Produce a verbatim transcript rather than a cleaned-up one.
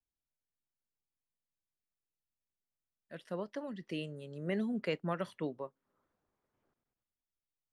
ارتبطت مرتين، يعني منهم كانت مرة خطوبة.